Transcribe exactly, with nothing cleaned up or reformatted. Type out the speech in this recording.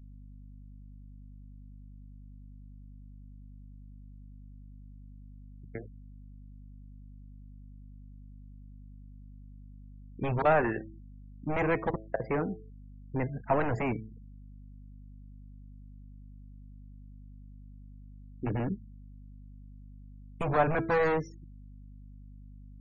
Igual, mi recomendación, ah bueno, sí. Ujú. Igual me puedes